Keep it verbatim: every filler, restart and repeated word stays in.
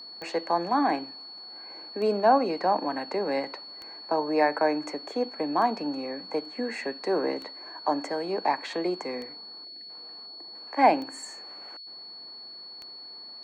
online. We know you don't want to do it, but we are going to keep reminding you that you should do it until you actually do. Thanks.